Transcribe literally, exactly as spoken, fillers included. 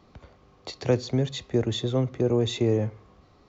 тетрадь смерти первый сезон первая серия